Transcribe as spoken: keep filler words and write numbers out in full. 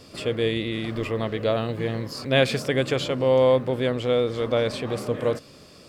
siebie i dużo nabiegałem, więc no ja się z tego cieszę, bo, bo wiem, że, że daję z siebie sto procent.